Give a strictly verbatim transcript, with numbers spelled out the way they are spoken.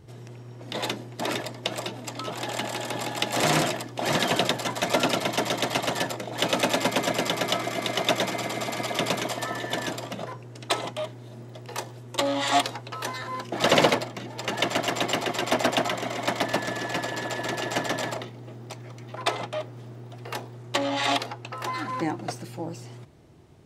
That was the fourth.